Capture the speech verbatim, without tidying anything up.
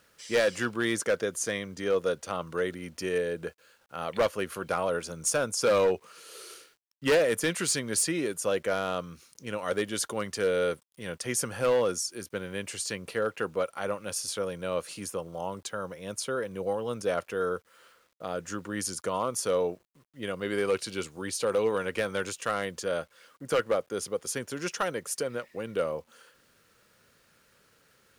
Yeah, Drew Brees got that same deal that Tom Brady did, uh, roughly for dollars and cents. So, yeah, it's interesting to see. It's like, um, you know, are they just going to, you know, Taysom Hill has, has been an interesting character, but I don't necessarily know if he's the long-term answer in New Orleans after uh, Drew Brees is gone. So, you know, maybe they look to just restart over. And again, they're just trying to, we talked about this, about the Saints, they're just trying to extend that window